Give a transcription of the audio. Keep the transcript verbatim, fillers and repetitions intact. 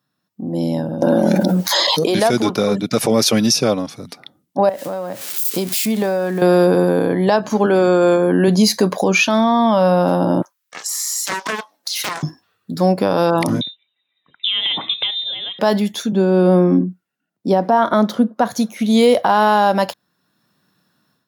Mais euh... et là, fait de ta, de ta formation initiale, en fait. Ouais, ouais, ouais. Et puis le, le là pour le, le disque prochain, euh, c'est différent. Donc euh, ouais. Pas du tout de, il y a pas un truc particulier à ma.